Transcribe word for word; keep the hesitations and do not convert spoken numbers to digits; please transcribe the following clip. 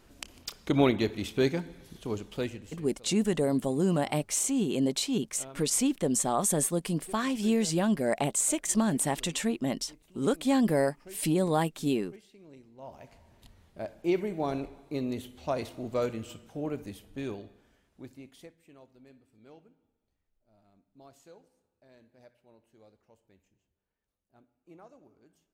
Good morning, Deputy Speaker. It's always a pleasure to... With Juvederm Voluma X C in the cheeks, perceived themselves as looking five years younger at six months after treatment. Look younger, feel like you. Like, uh, everyone in this place will vote in support of this bill, with the exception of the member for Melbourne, um, myself, and perhaps one or two other crossbenchers. Um, in other words,